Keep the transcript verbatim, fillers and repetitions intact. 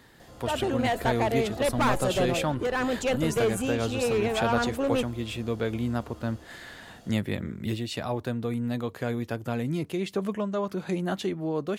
poszczególnych krajów, wiecie, to są lata sześćdziesiąte. Nie jest tak jak teraz, że sobie wsiadacie w pociąg, jedziecie do Berlina, potem nie wiem, jedziecie autem do innego kraju i tak dalej. Nie, kiedyś to wyglądało trochę inaczej, było dość